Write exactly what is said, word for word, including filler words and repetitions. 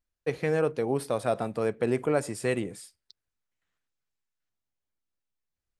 ¿Qué género te gusta? O sea, tanto de películas y series.